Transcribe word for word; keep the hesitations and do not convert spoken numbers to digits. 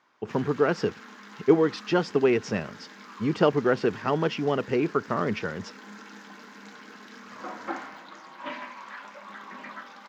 from Progressive. It works just the way it sounds. You tell Progressive how much you want to pay for car insurance,